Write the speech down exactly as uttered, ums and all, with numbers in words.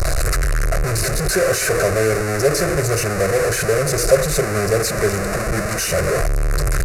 Instytucje oświatowe i organizacje pozarządowe osiągające status organizacji pożytku publicznego.